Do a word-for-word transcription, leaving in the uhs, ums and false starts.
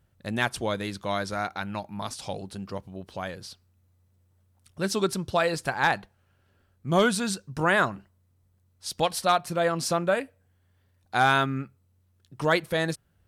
And that's why these guys are, are not must-holds and droppable players. Let's look at some players to add. Moses Brown. Spot start today on Sunday. Um, great fantasy.